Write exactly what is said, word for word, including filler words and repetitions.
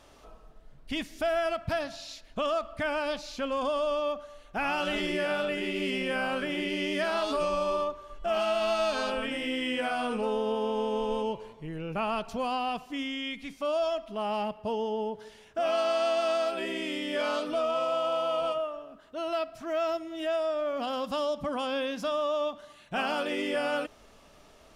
Qui fait la pêche au cachalot. Ali, ali, ali, allo, ali, allo. Il a trois filles qui font la peau. Ali, allo. La première à Valparaiso. Ali, ali.